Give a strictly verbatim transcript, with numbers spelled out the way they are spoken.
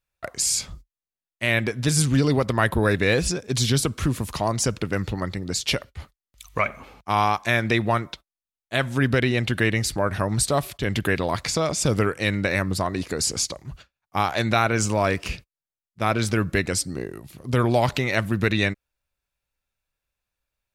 And this is really what the microwave is. It's just a proof of concept of implementing this chip. Right. Uh, and they want everybody integrating smart home stuff to integrate Alexa, so they're in the Amazon ecosystem. Uh, and that is like, that is their biggest move. They're locking everybody in.